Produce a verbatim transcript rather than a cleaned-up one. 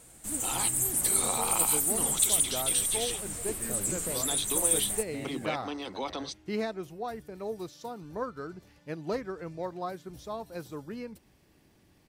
He had his wife and oldest son murdered and later immortalized himself as the reincarnation